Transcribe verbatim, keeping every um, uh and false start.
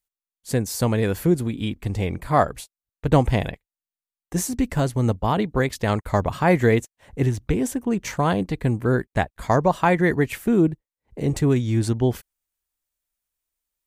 since so many of the foods we eat contain carbs. But don't panic. This is because when the body breaks down carbohydrates, it is basically trying to convert that carbohydrate-rich food into a usable food.